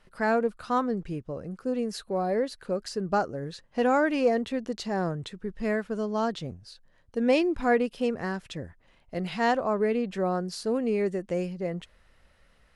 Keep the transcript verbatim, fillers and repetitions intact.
A crowd of common people, including squires, cooks, and butlers, had already entered the town to prepare for the lodgings. The main party came after, and had already drawn so near that they had entered.